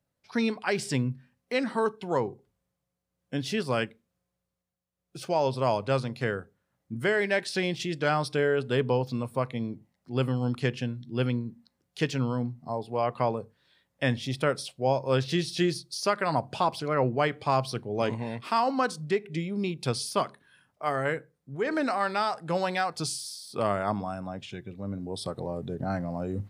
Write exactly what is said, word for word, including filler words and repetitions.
cream icing in her throat. And she's like, swallows it all, doesn't care. Very next scene, she's downstairs. They both in the fucking living room, kitchen, living kitchen room, as well I call it. And she starts swallowing. She's she's sucking on a popsicle, like a white popsicle. Like, mm-hmm. how much dick do you need to suck? All right. Women are not going out to. All right, I'm lying like shit because women will suck a lot of dick. I ain't gonna lie to you.